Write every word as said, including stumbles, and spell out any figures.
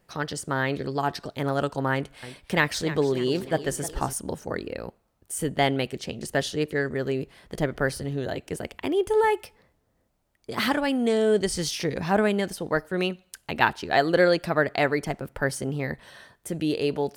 conscious mind, your logical, analytical mind can actually can believe actually that this is possible for you to then make a change, especially if you're really the type of person who like is like, I need to like, how do I know this is true? How do I know this will work for me? I got you. I literally covered every type of person here to be able